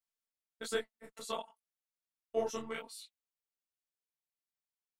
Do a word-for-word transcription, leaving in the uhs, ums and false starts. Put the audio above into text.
Is it all? Orson Welles.